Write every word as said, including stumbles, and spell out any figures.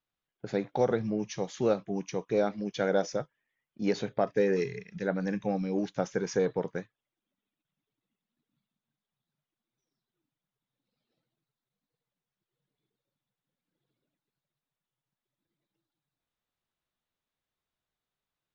Entonces ahí corres mucho, sudas mucho, quedas mucha grasa y eso es parte de, de la manera en cómo me gusta hacer ese deporte.